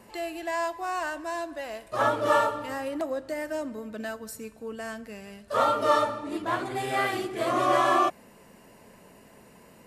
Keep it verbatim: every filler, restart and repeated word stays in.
Tegila kwa mambe Kongo ya ina wotega mbumba na kusikulange Kongo ni bangli ya itegila